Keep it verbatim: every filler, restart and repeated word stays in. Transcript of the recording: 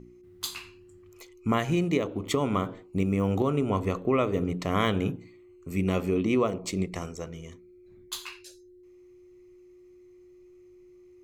Mahindi ya kuchoma ni miongoni mwa vyakula vya mitaani vinavyoliwa nchini Tanzania.